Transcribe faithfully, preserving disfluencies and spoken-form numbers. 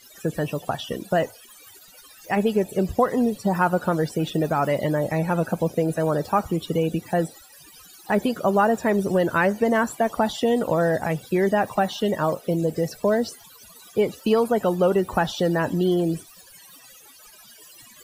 existential question. But I think it's important to have a conversation about it. And I, I have a couple things I want to talk through today, because I think a lot of times when I've been asked that question, or I hear that question out in the discourse, it feels like a loaded question that means